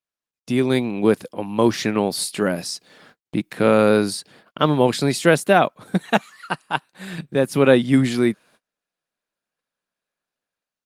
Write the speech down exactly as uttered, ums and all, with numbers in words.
dealing with emotional stress because I'm emotionally stressed out. That's what I usually